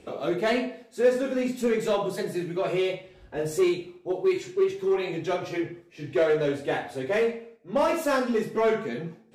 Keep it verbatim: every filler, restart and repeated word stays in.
Okay, so let's look at these two example sentences we've got here and see what which, which coordinating conjunction should go in those gaps, okay? My sandal is broken